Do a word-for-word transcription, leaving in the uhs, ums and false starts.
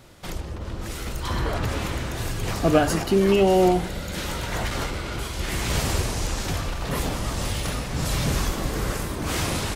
Vabbè, se il team mio...